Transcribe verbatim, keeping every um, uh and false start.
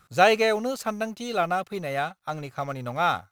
जायगायावनो सानदांथि लाना फैनाया आंनि खामानि नङा!